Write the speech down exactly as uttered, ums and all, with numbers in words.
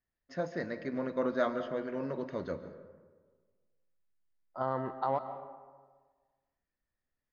ইচ্ছা আছে? নাকি মনে করো যে আমরা সবাই মিলে অন্য কোথাও যাবো? আম আমার